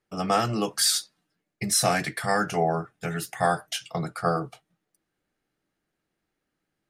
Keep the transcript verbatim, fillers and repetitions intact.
A man looks inside a car door that is parked on a curb.